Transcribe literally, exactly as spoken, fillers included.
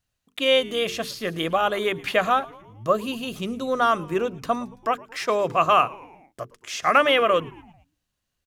के देशस्य देवालयेभ्यः बहिः हिन्दूनां विरुद्धं प्रक्षोभः तत्क्षणमेव रोद्धा।